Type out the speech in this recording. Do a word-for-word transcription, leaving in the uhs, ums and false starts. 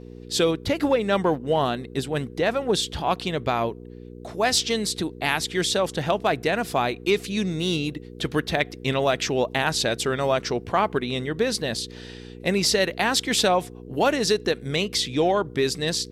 So takeaway number one is when Devin was talking about questions to ask yourself to help identify if you need to protect intellectual assets or intellectual property in your business. And he said, ask yourself, what is it that makes your business